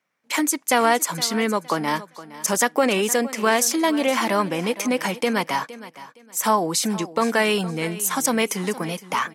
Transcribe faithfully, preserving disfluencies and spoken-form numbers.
편집자와 점심을 먹거나 저작권 에이전트와 실랑이를 하러 맨해튼에 갈 때마다 서 오십육 번가에 있는 서점에 들르곤 했다.